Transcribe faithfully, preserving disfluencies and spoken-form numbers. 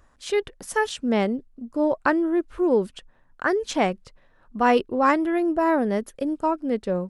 Should such men go unreproved, unchecked, by wandering baronets incognito?